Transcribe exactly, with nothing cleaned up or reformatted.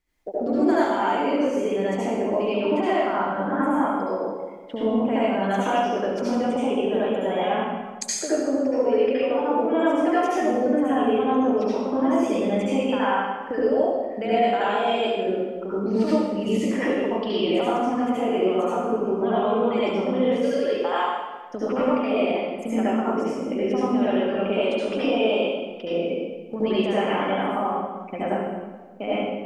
누구나 다 읽을 수 있는 책이고 이게 호텔 가면 항상 또 좋은 호텔 가면 찾을 수 있는 성경책이 들어있잖아요. 그리고 또 읽기도 하고 그냥 성경책 모든 사람이 일반적으로 접근할 수 있는 책이다. 그리고 내 나의 그, 그 무속 리스크를 벗기 위해서 성경책을 읽어서 그 부분을 언론에 좀 흘릴 수도 있다. 저 그렇게 생각하고 있습니다. 윤석열을 그렇게 좋게 이렇게 보는 입장이 아니라서 그래서 예.